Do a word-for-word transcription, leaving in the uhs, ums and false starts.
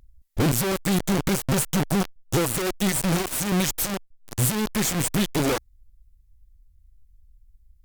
Und so wie du bist, bist du gut. Wer fällt diesen Hut für mich zu? Seh dich im Spiegel.